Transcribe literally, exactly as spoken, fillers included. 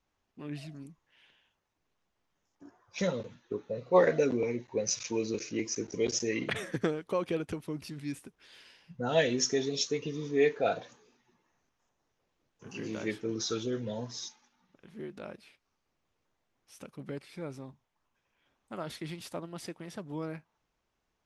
Longe de mim. Não, eu concordo agora com essa filosofia que você trouxe aí. Qual que era o teu ponto de vista? Não, é isso que a gente tem que viver, cara. Tem que é viver pelos seus irmãos. É verdade. Você tá coberto de razão. Mano, acho que a gente tá numa sequência boa, né?